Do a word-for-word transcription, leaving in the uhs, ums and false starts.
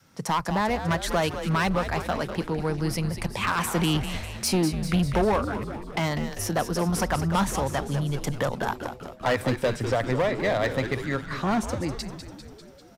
to talk about it. Much like my book, I felt like people were losing the capacity to be bored, and so that was almost like a muscle that we needed to build up. I think that's exactly right. Yeah, I think if you're constantly t-